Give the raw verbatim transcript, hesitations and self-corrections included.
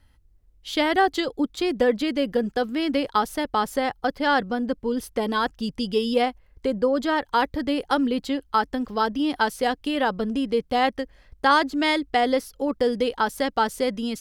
शैह्‌रा च उच्चे दर्जे दे गंतव्यें दे आस्सै पास्सै हथ्यारबंद पुलस तैनात कीती गेई ऐ ते दो ज्हार अट्ठ दे हमले च आतंकवादियें आसेआ घेराबंदी दे तैह्‌त ताजमैह्‌ल पैलेस होटल दे आस्सै पास्सै दियें